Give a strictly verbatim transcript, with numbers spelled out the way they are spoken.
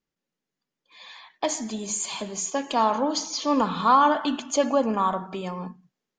Ad s-d-yesseḥbes takeṛṛust s unehhaṛ i yettaggaden Ṛebbi.